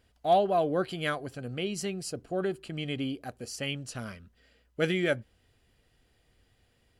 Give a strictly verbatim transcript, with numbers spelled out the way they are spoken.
all while working out with an amazing, supportive community at the same time. Whether you have